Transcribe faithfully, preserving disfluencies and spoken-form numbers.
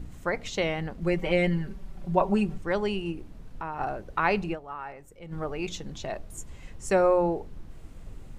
friction within what we really uh, idealize in relationships. So